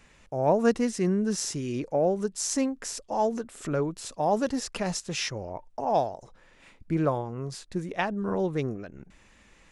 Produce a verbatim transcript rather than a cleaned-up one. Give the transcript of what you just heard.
All that is in the sea, all that sinks, all that floats, all that is cast ashore, all belongs to the Admiral of England.